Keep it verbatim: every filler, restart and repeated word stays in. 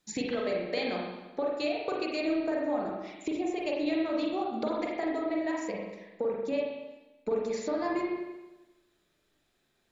ciclopenteno. ¿Por qué? Porque tiene un carbono. Fíjense que aquí yo no digo dónde está el doble enlace. ¿Por qué? Porque solamente